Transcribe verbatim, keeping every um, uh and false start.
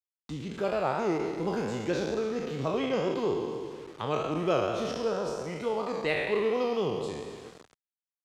Ticket কাটার আগে তোমাকে জিজ্ঞাসা করে দিলে কি ভালোই না হতো। আমার পরিবার, বিশেষ করে আমার স্ত্রী তো আমাকে ত্যাগ করবে বলে মনে হচ্ছে।